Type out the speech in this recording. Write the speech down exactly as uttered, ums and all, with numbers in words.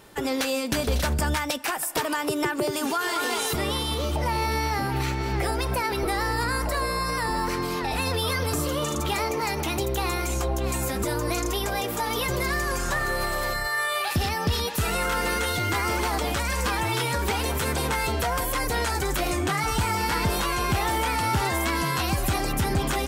오늘 일들을 걱정 안 해 cause 다름 아닌 I really want Sweet love 고민 따윈 넣어줘 의미 없는 시간만 가니까 So don't let me wait for you no more Tell me do you wanna be my lover Are you ready to be mine 또 서둘러도 돼 my eyes And tell it to me quick